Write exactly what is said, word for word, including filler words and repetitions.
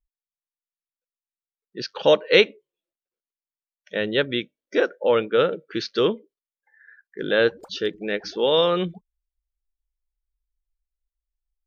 It's called egg. And yeah, we get orange crystal. Okay, let's check next one.